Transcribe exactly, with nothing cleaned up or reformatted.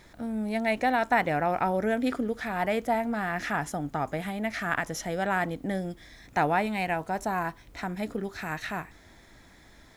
อืมยังไงก็แล้วแต่เดี๋ยวเราเอาเรื่องที่คุณลูกค้าได้แจ้งมาค่ะส่งต่อไปให้นะคะอาจจะใช้เวลานิดนึงแต่ว่ายังไงเราก็จะทำให้คุณลูกค้าค่ะ